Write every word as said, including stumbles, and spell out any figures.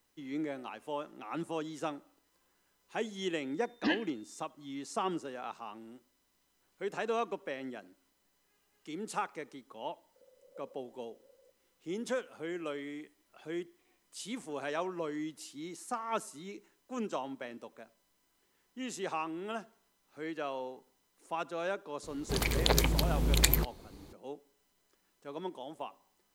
醫院嘅牙科眼科醫生喺二零一九年十二月三十日下午，佢睇到一個病人檢測嘅結果個報告，顯出佢類佢似乎係有類似沙士冠狀病毒嘅。於是下午咧，佢就發咗一個訊息俾佢所有嘅同學群組，就咁樣講法。